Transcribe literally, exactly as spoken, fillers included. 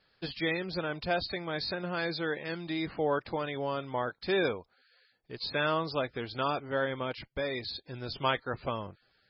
This is James, and I'm testing my Sennheiser M D four twenty-one Mark two. It sounds like there's not very much bass in this microphone.